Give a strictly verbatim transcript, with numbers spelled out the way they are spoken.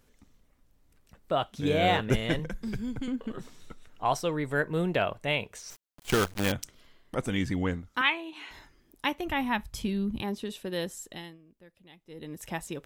Fuck yeah, yeah. man. Also, Revert Mundo. Thanks. Sure, yeah. That's an easy win. I I think I have two answers for this, and they're connected, and it's Cassiopeia